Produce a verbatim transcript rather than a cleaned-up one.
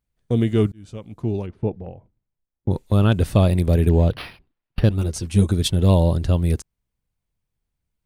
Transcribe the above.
let me go do something cool like football. Well, and I defy anybody to watch ten minutes of Djokovic Nadal and tell me it's